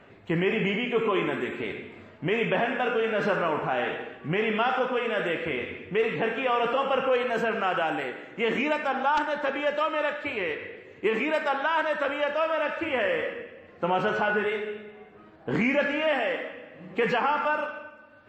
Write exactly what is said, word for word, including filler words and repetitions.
कि मेरी बीवी को कोई ना देखे, मेरी बहन पर कोई नजर ना उठाए, मेरी माँ को कोई ना देखे, मेरी घर की औरतों पर कोई नजर ना डाले। ये गीरत अल्लाह ने तबीयतों में रखी है, ये गीरत अल्लाह ने तबीयतों में रखी है। तो माज़ा हाज़िरीन, गीरत ये है कि जहां पर